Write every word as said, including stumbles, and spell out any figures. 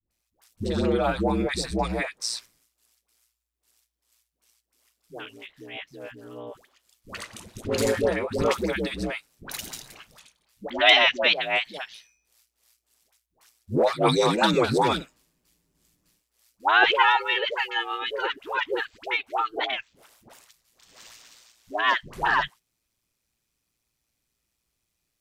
Just gonna be like one misses, one hits. Don't do three hits with the Lord. What are you gonna do? What's the Lord gonna do to me? No, yeah, it's me, okay, shush. What? Not your numbers, one. I can't really take them when we got twice to escape from this! Bad, bad!